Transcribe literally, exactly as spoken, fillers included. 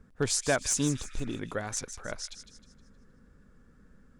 Her step seemed to pity the grass it pressed.